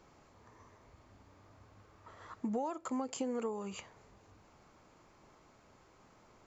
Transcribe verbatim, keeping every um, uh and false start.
борг макинрой